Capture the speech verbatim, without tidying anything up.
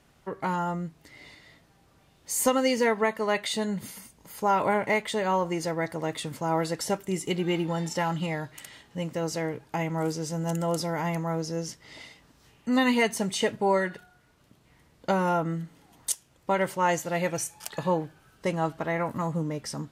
Um, some of these are recollection flower. Actually, all of these are recollection flowers, except these itty bitty ones down here. I think those are I Am Roses, and then those are I Am Roses. And then I had some chipboard um, butterflies that I have a, a whole thing of, but I don't know who makes them.